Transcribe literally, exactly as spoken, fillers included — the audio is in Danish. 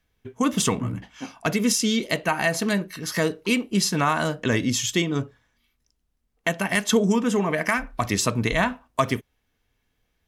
hovedpersonerne. Og det vil sige, at der er simpelthen skrevet ind i scenariet, eller i systemet, at der er to hovedpersoner hver gang, og det er sådan, det er, og det